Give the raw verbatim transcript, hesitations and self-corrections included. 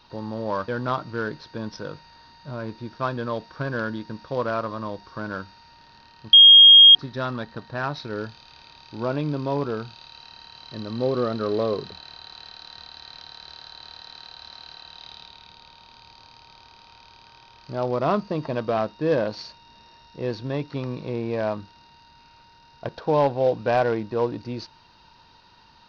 more. They're not very expensive. Uh, if you find an old printer, you can pull it out of an old printer. Voltage on my capacitor, running the motor, and the motor under load. Now what I'm thinking about this is making a um, a twelve volt battery. These